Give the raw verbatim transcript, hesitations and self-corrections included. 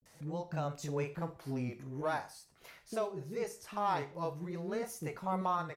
will come to a complete rest. So this type of realistic harmonic